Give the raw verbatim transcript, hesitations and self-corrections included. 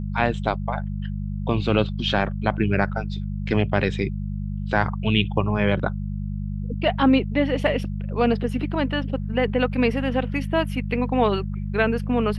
a destapar con solo escuchar la primera canción, que me parece, o sea, un icono de verdad. Que a mí, de esa- es- bueno, específicamente después de, de lo que me dices de ese artista, sí tengo como grandes, como no sé,